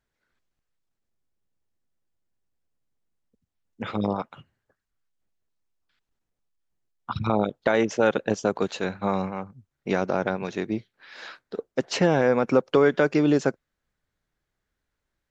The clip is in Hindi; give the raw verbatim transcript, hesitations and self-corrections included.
हाँ हाँ, टाइसर ऐसा कुछ है, हाँ हाँ, याद आ रहा है मुझे भी। तो अच्छा है, मतलब टोयोटा की भी ले सकते